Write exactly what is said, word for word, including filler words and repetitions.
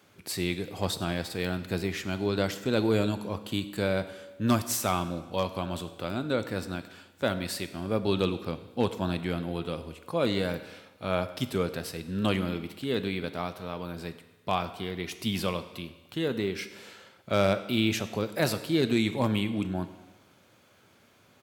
cég használja ezt a jelentkezési megoldást, főleg olyanok, akik nagy számú alkalmazottal rendelkeznek, felmész szépen a weboldalukra, ott van egy olyan oldal, hogy karrier, kitöltesz egy nagyon rövid kérdőívet, általában ez egy pár kérdés, tíz alatti kérdés, és akkor ez a kérdőív, ami úgymond